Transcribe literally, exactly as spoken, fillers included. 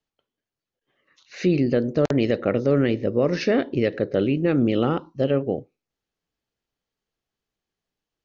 Fill d'Antoni de Cardona i de Borja i de Catalina Milà d'Aragó.